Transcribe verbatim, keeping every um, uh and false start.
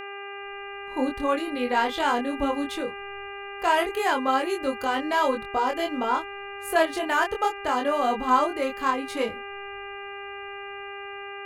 હું થોડી નિરાશા અનુભવું છું કારણ કે અમારી દુકાનના ઉત્પાદનમાં સર્જનાત્મકતાનો અભાવ દેખાય છે.